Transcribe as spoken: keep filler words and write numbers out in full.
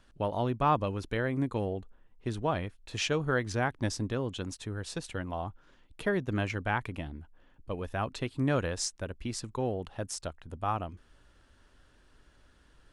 While Ali Baba was burying the gold, his wife, to show her exactness and diligence to her sister-in-law, carried the measure back again, but without taking notice that a piece of gold had stuck to the bottom.